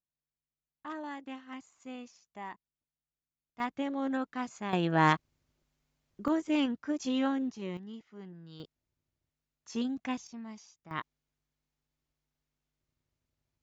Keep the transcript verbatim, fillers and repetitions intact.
阿波で発生した建物火災はごぜんくじよんじゅうにふんに鎮火しました。